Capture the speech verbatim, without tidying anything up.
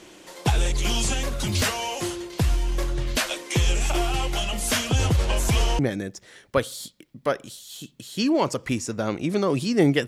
I like losing control. I get high when I'm feeling my flow. Minutes, but he, but he, he wants a piece of them, even though he didn't get